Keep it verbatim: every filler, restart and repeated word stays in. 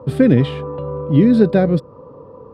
To finish, use a dab of